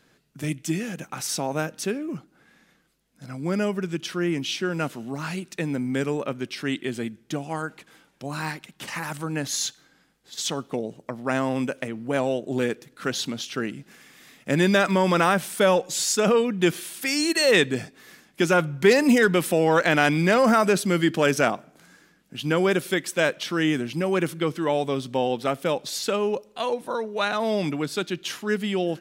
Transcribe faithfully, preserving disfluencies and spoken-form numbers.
They did. I saw that too. And I went over to the tree, and sure enough, right in the middle of the tree is a dark, black, cavernous circle around a well-lit Christmas tree. And in that moment, I felt so defeated because I've been here before and I know how this movie plays out. There's no way to fix that tree. There's no way to go through all those bulbs. I felt so overwhelmed with such a trivial